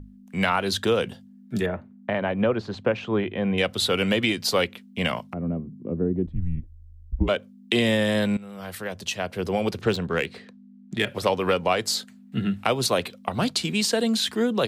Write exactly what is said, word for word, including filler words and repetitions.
not as good. Yeah. And I noticed especially in the episode, and maybe it's like, you know, I don't have a very good T V, but in, I forgot the chapter, the one with the prison break. Yeah. With all the red lights. Mm-hmm. I was like, are my T V settings screwed? Like,